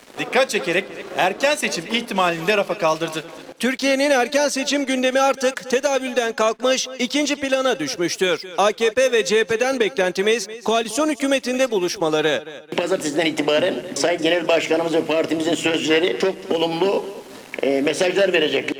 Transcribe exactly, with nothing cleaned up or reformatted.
dikkat çekerek erken seçim ihtimalini de rafa kaldırdı. Türkiye'nin erken seçim gündemi artık tedavülden kalkmış, ikinci plana düşmüştür. A K P ve C H P'den beklentimiz koalisyon hükümetinde buluşmaları. Pazartesiden itibaren Sayın Genel Başkanımız ve partimizin sözcüleri çok olumlu e, mesajlar verecek.